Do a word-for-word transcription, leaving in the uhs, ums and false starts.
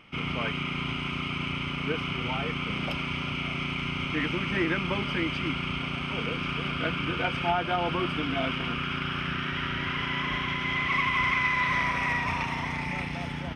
It's like risk your life. And yeah, because let me tell you, them boats ain't cheap. Oh, that's true. That, that's five dollar boats them guys are.